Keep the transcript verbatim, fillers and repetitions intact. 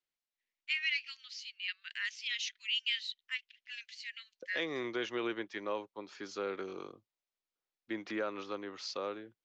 É ver aquilo no cinema, assim às escurinhas. Ai, que aquilo impressionou-me tanto. Em dois mil e vinte e nove, quando fizer uh, vinte anos de aniversário.